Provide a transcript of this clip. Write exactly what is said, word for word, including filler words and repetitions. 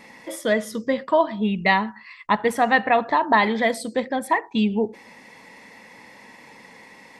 A pessoa é super corrida, a pessoa vai para o trabalho, já é super cansativo.